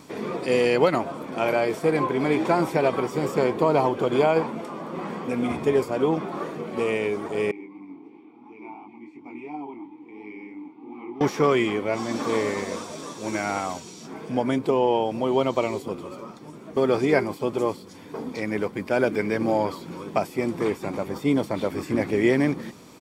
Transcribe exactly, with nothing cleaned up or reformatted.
Eh, bueno, agradecer en primera instancia la presencia de todas las autoridades del Ministerio de Salud, de, de, de la municipalidad. Bueno, eh, un orgullo y realmente una, un momento muy bueno para nosotros. Todos los días nosotros en el hospital atendemos pacientes santafesinos, santafesinas que vienen.